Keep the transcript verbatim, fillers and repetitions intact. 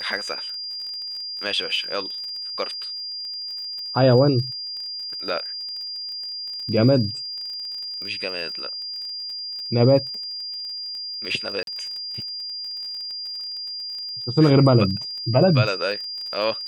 حاجة سهلة. ماشي يا باشا، يلا فكرت. حيوان. لا. جماد. مش جماد، لا. نبات. مش نبات. مش وصلنا غير ب- بلد. بلد. بلد، اي. اه.